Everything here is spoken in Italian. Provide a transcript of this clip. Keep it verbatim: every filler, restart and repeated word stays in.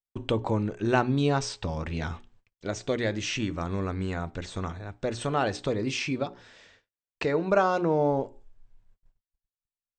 tutto con la mia storia, la storia di Shiva, non la mia personale, la personale storia di Shiva, che è un brano